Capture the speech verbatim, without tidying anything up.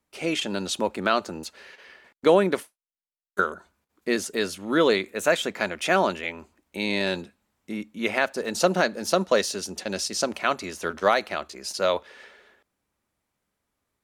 vacation in the Smoky Mountains, going to Florida is is really, it's actually kind of challenging. And you, you have to, and sometimes in some places in Tennessee, some counties, they're dry counties. So